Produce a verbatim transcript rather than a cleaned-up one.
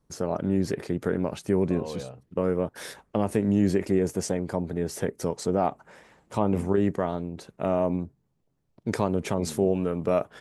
So like Musical.ly, pretty much the audience oh, just yeah. over. And I think Musical.ly is the same company as TikTok. So that kind of rebrand um, and kind of transform them. But